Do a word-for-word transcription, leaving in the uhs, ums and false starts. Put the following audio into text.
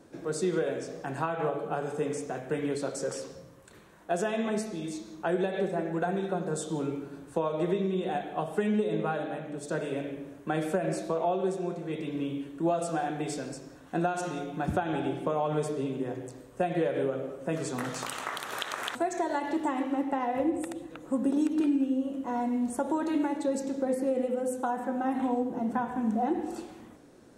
Perseverance and hard work are the things that bring you success. As I end my speech, I would like to thank Buddha Nilkantha School for giving me a, a friendly environment to study in, my friends for always motivating me towards my ambitions, and lastly, my family for always being there. Thank you everyone. Thank you so much. First, I'd like to thank my parents who believed in me and supported my choice to pursue A levels far from my home and far from them.